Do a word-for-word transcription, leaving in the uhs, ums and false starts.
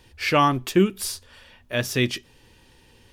Sean Toots, S H